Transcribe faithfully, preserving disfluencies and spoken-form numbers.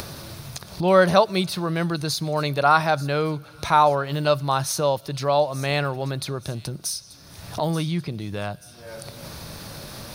Lord, help me to remember this morning that I have no power in and of myself to draw a man or woman to repentance. Only you can do that.